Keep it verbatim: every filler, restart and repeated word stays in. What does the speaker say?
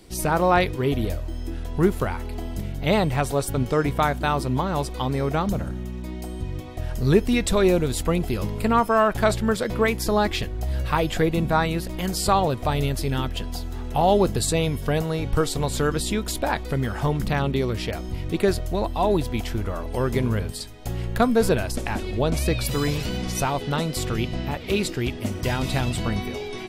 satellite radio, roof rack, and has less than thirty-five thousand miles on the odometer. Lithia Toyota of Springfield can offer our customers a great selection, high trade-in values, and solid financing options, all with the same friendly, personal service you expect from your hometown dealership, because we'll always be true to our Oregon roots. Come visit us at one sixty-three South ninth Street at A Street in downtown Springfield.